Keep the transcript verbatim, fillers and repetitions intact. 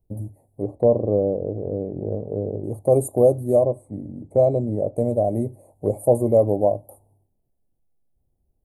دي، ويختار آه، آه، يختار سكواد يعرف ي- فعلا يعتمد عليه ويحفظوا لعب بعض.